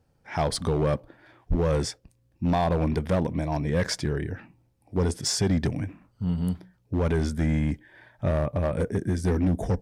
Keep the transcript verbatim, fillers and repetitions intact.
house go up was model and development on the exterior. What is the city doing? Mm-hmm. What is the, uh, uh, is there a new corporate